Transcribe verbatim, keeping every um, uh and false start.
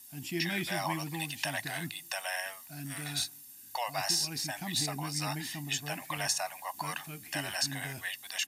And she amazes me with all that she's done. And uh, I thought, well, if you come here, maybe you'll meet some of the great folk here. And, uh,